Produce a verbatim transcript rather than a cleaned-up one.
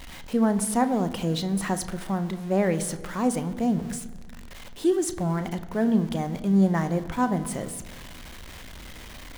who on several occasions has performed very surprising things. He was born at Groningen in the United Provinces.